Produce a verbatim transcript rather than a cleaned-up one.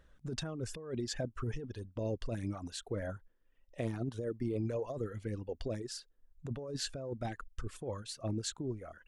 The town authorities had prohibited ball playing on the square, and, there being no other available place, the boys fell back perforce on the schoolyard.